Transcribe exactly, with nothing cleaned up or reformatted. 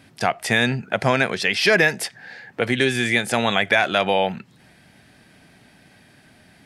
top ten opponent, which they shouldn't. But if he loses against someone like that level,